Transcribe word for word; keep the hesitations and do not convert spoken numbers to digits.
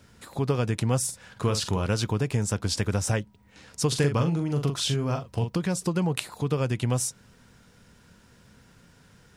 聞くことができます。詳しくはラジコで検索してください。そして番組の特集はポッドキャストでも聞くことができます。